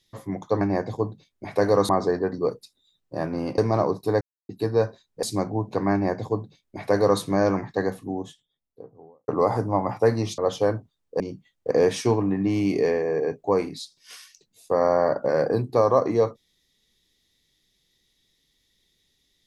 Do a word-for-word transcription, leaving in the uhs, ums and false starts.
في المجتمع ان هي تاخد، محتاجه راس مال زي ده دلوقتي. يعني زي ما انا قلت لك كده، بس مجهود كمان هي تاخد، محتاجه راس مال ومحتاجه فلوس. طب هو الواحد ما محتاج يشتغل عشان يعني آه، الشغل ليه آه، كويس. فانت رايك